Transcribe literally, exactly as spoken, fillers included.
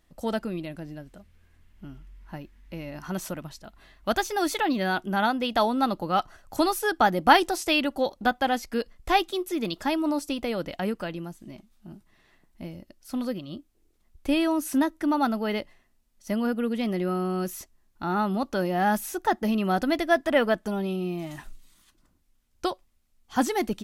倖田來未みたいな感じになってた。うん。はい。えー、話それました。私の後ろにな並んでいた女の子が、このスーパーでバイトしている子だったらしく、退勤ついでに買い物をしていたようで、あ、よくありますね。うん。えー、その時に、低音スナックママの声で、せんごひゃくろくじゅうえんになります。ああ、もっと安かった日にまとめて買ったらよかったのに。と、初めて来